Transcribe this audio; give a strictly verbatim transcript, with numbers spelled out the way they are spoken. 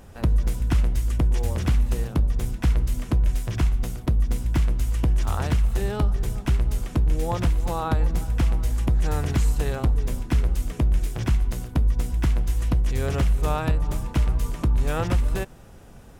Unified, unified.